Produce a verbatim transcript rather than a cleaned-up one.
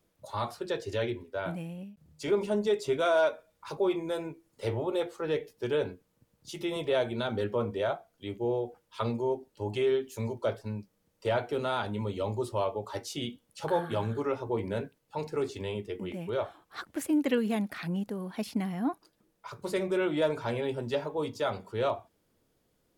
과학 소재 제작입니다. 네. 지금 현재 제가 하고 있는 대부분의 프로젝트들은 시드니 대학이나 멜번 대학, 그리고 한국, 독일, 중국 같은 대학교나 아니면 연구소하고 같이 협업 아. 연구를 하고 있는 형태로 진행이 되고 네. 있고요. 학부생들을 위한 강의도 하시나요? 학부생들을 위한 강의는 현재 하고 있지 않고요.